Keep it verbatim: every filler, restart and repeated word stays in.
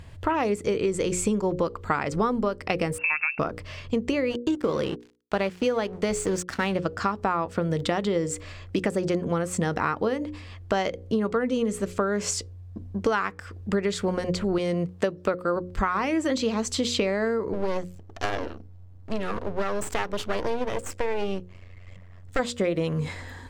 prize, it is a single book prize, one book against book, in theory, equally. But I feel like this was kind of a cop-out from the judges because they didn't want to snub Atwood. But, you know, Bernardine is the first Black British woman to win the Booker Prize, and she has to share with, uh, you know, a well-established white lady. That's very frustrating.